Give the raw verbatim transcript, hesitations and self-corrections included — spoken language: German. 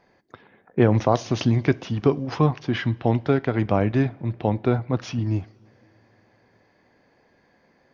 Er umfasst das linke Tiberufer zwischen Ponte Garibaldi und Ponte Mazzini.